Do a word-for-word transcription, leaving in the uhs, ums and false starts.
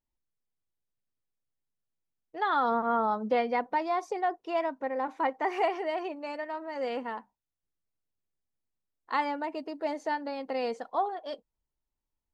No, de allá para allá sí lo quiero, pero la falta de, de dinero no me deja. Además que estoy pensando entre eso. Oh, eh,